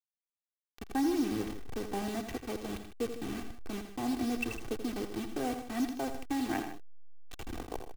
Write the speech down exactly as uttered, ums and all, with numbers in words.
Finally, the biometric identification confirm images taken by infrared handheld camera.